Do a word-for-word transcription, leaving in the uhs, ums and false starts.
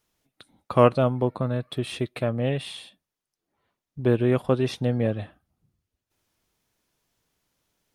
کاردم بکنه تو شکمش به روی خودش نمیاره.